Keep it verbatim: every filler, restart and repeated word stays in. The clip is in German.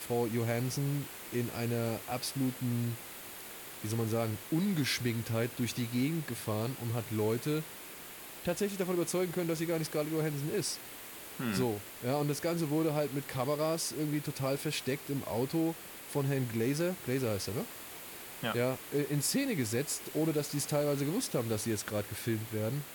Frau Johansson in einer absoluten, wie soll man sagen, Ungeschminktheit durch die Gegend gefahren und hat Leute tatsächlich davon überzeugen können, dass sie gar nicht Scarlett Johansson ist. Hm. So, ja, und das Ganze wurde halt mit Kameras irgendwie total versteckt im Auto von Herrn Glazer, Glazer heißt er, ne? Ja. Ja, in Szene gesetzt, ohne dass die es teilweise gewusst haben, dass sie jetzt gerade gefilmt werden.